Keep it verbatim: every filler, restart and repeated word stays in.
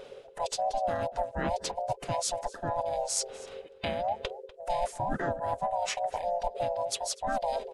Britain denied the right in the case of the colonies, and therefore a revolution for independence was ordered.